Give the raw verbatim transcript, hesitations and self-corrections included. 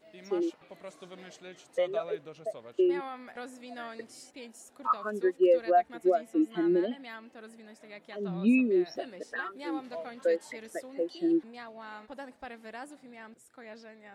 I masz po prostu wymyślić, co dalej dorzysować. Miałam rozwinąć pięć skrótowców, które tak na co dzień są znane, ale miałam to rozwinąć tak, jak ja to sobie wymyślę. Miałam dokończyć rysunki, miałam podanych parę wyrazów i miałam skojarzenia